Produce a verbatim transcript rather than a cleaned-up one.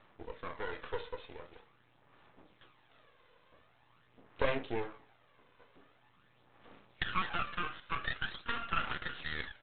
Well, it's not very Christmassy of you. Thank you.